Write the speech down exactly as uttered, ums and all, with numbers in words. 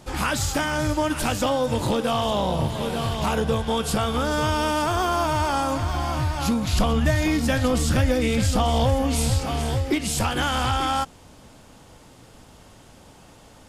هستن مرتضی و خدا هر دو متهم جوشان لیز نسخه ایساس این سنه